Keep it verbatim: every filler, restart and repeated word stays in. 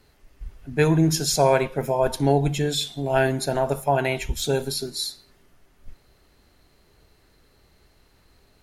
A building society provides mortgages, loans and other financial services.